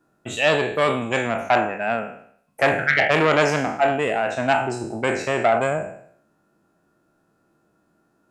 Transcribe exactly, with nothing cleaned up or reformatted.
مش قادر تقعد من غير ما تحلي، انا اكلت حاجه حلوه لازم احلي عشان احبس بكوبايه شاي بعدها.